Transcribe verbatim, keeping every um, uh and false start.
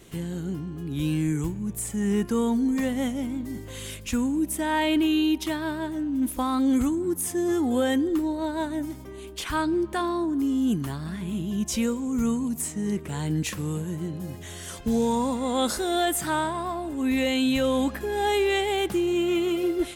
声音如此动人，住在你毡房如此温暖，尝到你奶酒如此甘醇。我和草原有个约定，